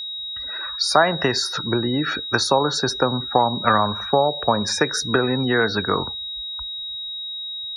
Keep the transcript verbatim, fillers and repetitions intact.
Scientists believe the Solar System formed around four point six billion years ago.